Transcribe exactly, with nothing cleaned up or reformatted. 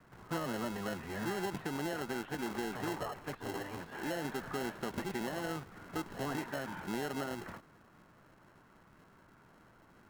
Ну, let me live here. Ну, в общем, мне разрешили здесь жить. Я им тут кое-что подчиняю. Тут тихо, мирно.